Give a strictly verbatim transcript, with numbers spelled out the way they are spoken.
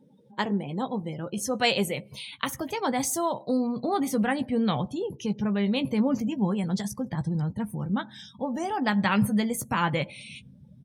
armeno, ovvero il suo paese. Ascoltiamo adesso un, uno dei suoi brani più noti, che probabilmente molti di voi hanno già ascoltato in un'altra forma, ovvero La danza delle spade.